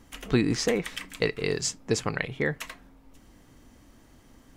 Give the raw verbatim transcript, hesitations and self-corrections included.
completely safe. It is this one right here.